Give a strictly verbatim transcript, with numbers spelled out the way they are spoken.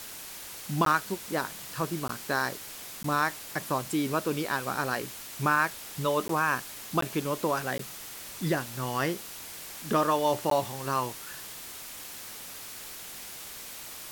มาร์กทุกอย่างเท่าที่มาร์กได้มาร์กอักษรจีนว่าตัวนี้อ่านว่าอะไรมาร์กโน้ตว่ามันคือโน้ตตัวอะไรอย่างน้อยดรวฟของเรา